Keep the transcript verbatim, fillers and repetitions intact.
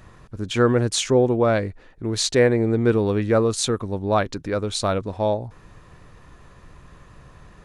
But the German had strolled away and was standing in the middle of a yellow circle of light at the other side of the hall.